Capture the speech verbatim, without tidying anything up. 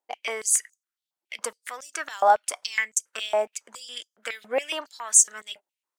is de- fully developed, and it they they're really impulsive, and they